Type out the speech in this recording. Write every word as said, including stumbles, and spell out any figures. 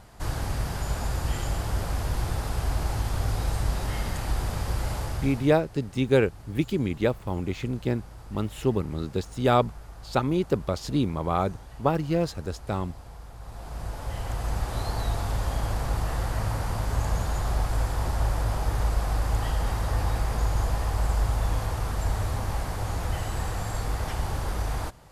pedia تہٕ دیگر وِکیمیڈیا foundation کٮ۪ن منصوٗبن منٛز دٔستیاب سمی تہٕ بصری مواد واریٛاہس حدس تام